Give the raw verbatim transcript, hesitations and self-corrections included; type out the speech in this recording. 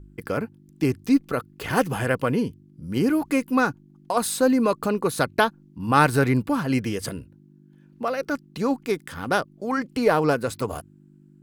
Baker त्यति प्रख्यात भएर पनि मेरो केकमा असली मक्खनको सट्टा मार्जरिन पो हालिदिएछन्। मलाई त त्यो केक खाँदा उल्टी आउला जस्तो भयो।